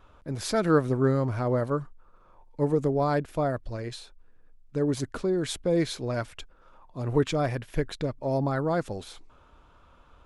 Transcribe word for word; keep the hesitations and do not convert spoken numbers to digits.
In the center of the room, however, over the wide fireplace, there was a clear space left on which I had fixed up all my rifles.